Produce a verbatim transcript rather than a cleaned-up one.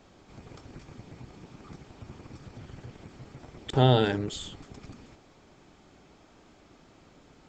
times